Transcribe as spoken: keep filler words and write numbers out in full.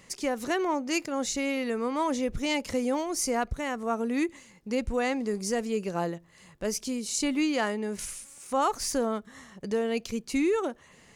Ce qui a vraiment déclenché le moment où j'ai pris un crayon, c'est après avoir lu des poèmes de Xavier Graal. Parce que chez lui, il y a une force de l'écriture